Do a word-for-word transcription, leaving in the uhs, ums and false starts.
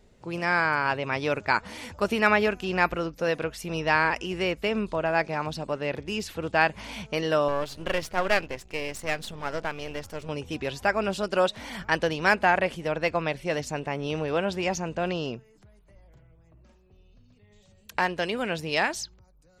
Cuina de Mallorca. Cocina mallorquina, producto de proximidad y de temporada que vamos a poder disfrutar en los restaurantes que se han sumado también de estos municipios. Está con nosotros Antoni Mata, regidor de Comercio de Santanyí. Muy buenos días, Antoni. Antoni, buenos días.